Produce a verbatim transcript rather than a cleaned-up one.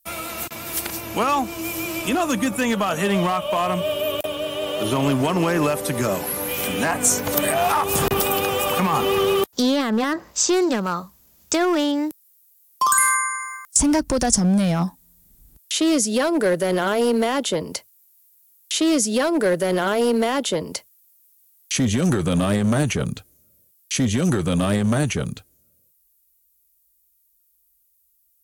Well, you know the good thing about hitting rock bottom? There's only one way left to go, and that's up. Come on. 이해하면 쉬운 영어. Doing. 생각보다 젊네요. She is younger than I imagined. She is younger than I imagined. She's younger than I imagined. She's younger than I imagined.